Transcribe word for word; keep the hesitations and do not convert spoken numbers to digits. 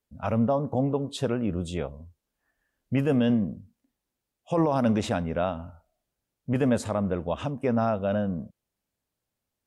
아름다운 공동체를 이루지요. 믿음은 홀로 하는 것이 아니라 믿음의 사람들과 함께 나아가는